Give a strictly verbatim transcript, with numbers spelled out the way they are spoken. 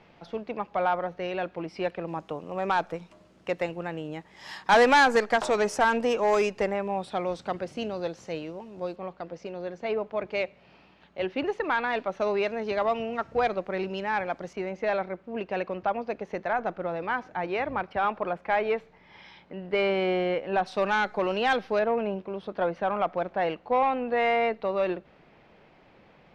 Las últimas palabras de él al policía que lo mató: no me mate, que tengo una niña. Además del caso de Sandy, hoy tenemos a los campesinos del Ceibo. Voy con los campesinos del Ceibo porque el fin de semana, el pasado viernes, llegaban a un acuerdo preliminar en la Presidencia de la República. Le contamos de qué se trata, pero además ayer marchaban por las calles de la zona colonial, fueron, incluso atravesaron la Puerta del Conde, todo el